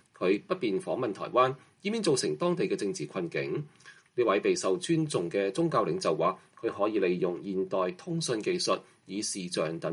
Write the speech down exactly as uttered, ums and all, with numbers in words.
佢不便訪問台灣，以免造成當地嘅政治困境。呢位備受尊重嘅宗教領袖話，佢可以利用現代通訊技術，以視像等